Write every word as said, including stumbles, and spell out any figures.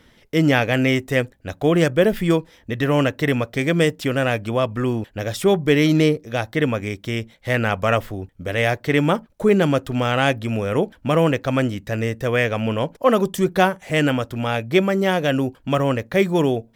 inyaganite na kuria mbere biũ nĩ ndĩrona kĩrĩma kĩgemetio na rangi wa blue na gacũmbĩrĩ-inĩ ga kĩrĩma gĩkĩ hena barafu. Mbere ya kĩrĩma kwĩna matu ma rangi mwerũ maroneka manyitanĩte wega mũno, ona gũtuĩka hena matu mangĩ manyaganu maroneka igũrũ